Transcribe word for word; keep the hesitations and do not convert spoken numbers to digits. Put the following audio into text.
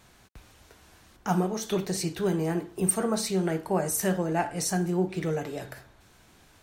Hamabost urte zituenean informazio nahikoa ez zegoela esan digu kirolariak.